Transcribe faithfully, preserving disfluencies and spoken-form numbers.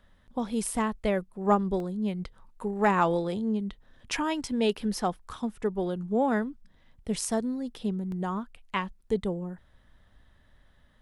while he sat there grumbling and growling and trying to make himself comfortable and warm, there suddenly came a knock at the door.